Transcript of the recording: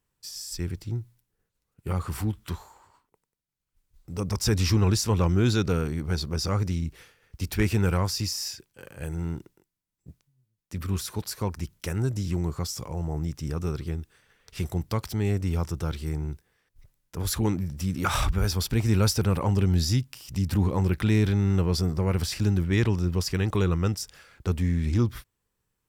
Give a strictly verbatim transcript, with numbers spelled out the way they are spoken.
zeventien. Ja, gevoeld toch... Dat, dat zei die journalist van La Meuse. Dat, wij, wij zagen die, die twee generaties en die broers Schotschalk, die kenden die jonge gasten allemaal niet. Die hadden er geen, geen contact mee, die hadden daar geen... Dat was gewoon, die, ja, bij wijze van spreken, die luisterden naar andere muziek, die droegen andere kleren, dat, was een, dat waren verschillende werelden. Er was geen enkel element dat u hielp